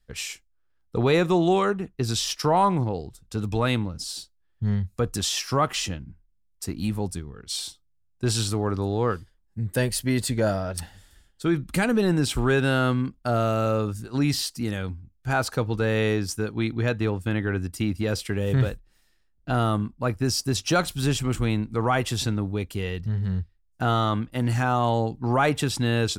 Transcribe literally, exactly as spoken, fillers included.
The way of the Lord is a stronghold to the blameless, mm. but destruction to evildoers. This is the word of the Lord. And thanks be to God. So we've kind of been in this rhythm of at least, you know, past couple days that we, we had the old vinegar to the teeth yesterday, but um, like this this juxtaposition between the righteous and the wicked, mm-hmm. um, and how righteousness,